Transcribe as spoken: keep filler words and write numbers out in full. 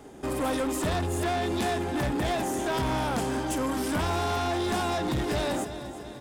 В твоем сердце нет мне места, чужая невеста.